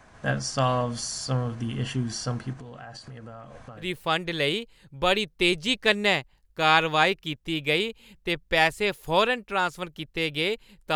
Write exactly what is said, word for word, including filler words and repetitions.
that solves some of the issues some people ask me about. Like... refund लेई बड़ी तेजी कन्नै कारवाई कीती गेई ते पैसे फौरन ट्रांसफर कीते गे तां